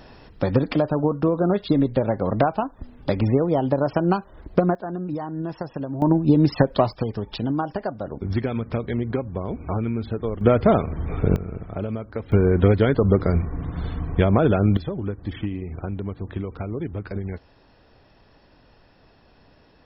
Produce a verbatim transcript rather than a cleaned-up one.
በድርቅ ለተጎዱ ወገኖች የሚደረገው እርዳታ በጊዜው ያልደረሰና በመጠንም ያነሰ ስለመሆኑ የሚሰጡ አስተያየቶችንም አልተቀበሉም። እዚህ ጋር መታወቅ የሚገባው አሁን የምንሰጠው እርዳታ ዓለም አቀፍ ደረጃውን የጠበቀ ነው። ያ ማለት አንድ ሰው ሁለት ሺህ አንድ መቶ ኪሎ ካሎሪ በቀን